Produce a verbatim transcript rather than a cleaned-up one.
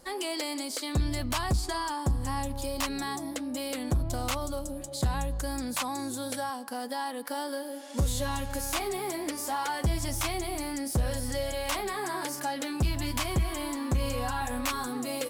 Geleni şimdi başla. Her kelimen bir nota olur. Şarkın sonsuza kadar kalır. Bu şarkı senin, sadece senin. Sözleri en az kalbim gibi derin. Bir armağan, bir